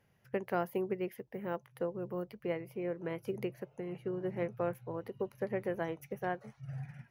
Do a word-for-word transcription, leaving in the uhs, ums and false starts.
Contrasting भी देख सकते हैं आप, जो कि बहुत ही प्यारी सी और मैचिंग देख सकते हैं। शूज़ हैंड पर्स बहुत ही खूबसूरत डिज़ाइंस के साथ है।